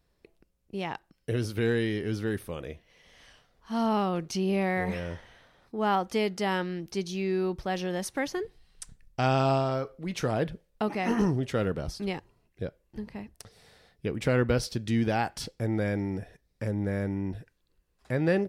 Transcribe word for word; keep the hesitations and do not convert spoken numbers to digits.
Yeah. It was very, it was very funny. Oh dear. Yeah. Well, did, um, did you pleasure this person? Uh, we tried. Okay. We tried our best. Yeah. Yeah. Okay. Yeah. We tried our best to do that. And then, and then, and then